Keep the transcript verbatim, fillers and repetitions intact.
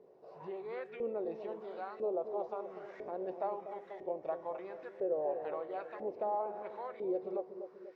Llegué de una lesión llegando, las cosas han, han estado un poco contracorriente, pero, pero ya estamos cada vez mejor y eso es lo que...